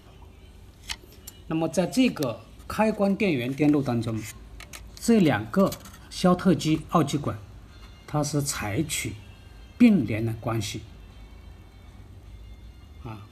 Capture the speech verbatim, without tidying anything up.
那么在这个开关电源电路当中，这两个肖特基二极管它是采取并联的关系啊，